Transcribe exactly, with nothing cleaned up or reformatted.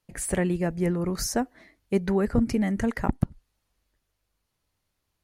Extraliga bielorussa e due Continental Cup.